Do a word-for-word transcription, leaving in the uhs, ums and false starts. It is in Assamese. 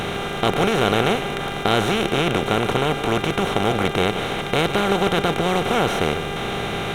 আপুনি জানেনে, আজি এই দোকানখনৰ প্ৰতিটো সামগ্ৰীতে এটাৰ লগত এটা পোৱাৰ অফাৰ আছে।